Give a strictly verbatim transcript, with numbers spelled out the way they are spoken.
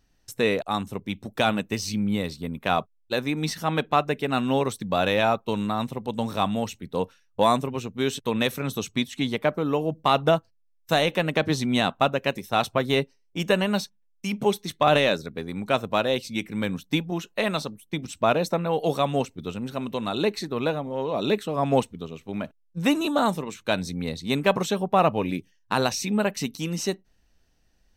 Είστε άνθρωποι που κάνετε ζημιές γενικά. Δηλαδή, εμείς είχαμε πάντα και έναν όρο στην παρέα, τον άνθρωπο τον γαμόσπιτο. Ο άνθρωπος ο οποίος τον έφερνε στο σπίτι του και για κάποιο λόγο πάντα θα έκανε κάποια ζημιά. Πάντα κάτι θα άσπαγε. Ήταν ένας τύπος της παρέας, ρε παιδί μου. Κάθε παρέα έχει συγκεκριμένους τύπους. Ένας από τους τύπους της παρέας ήταν ο, ο γαμόσπιτος. Εμείς είχαμε τον Αλέξη, τον λέγαμε ο Αλέξη ο γαμόσπιτος, ας πούμε. Δεν είμαι άνθρωπος που κάνει ζημιές. Γενικά προσέχω πάρα πολύ. Αλλά σήμερα ξεκίνησε